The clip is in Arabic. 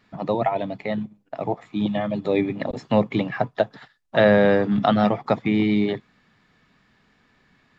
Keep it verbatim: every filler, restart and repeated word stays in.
هدور على مكان اروح فيه نعمل دايفنج او سنوركلينج حتى. آم، انا هروح كافيه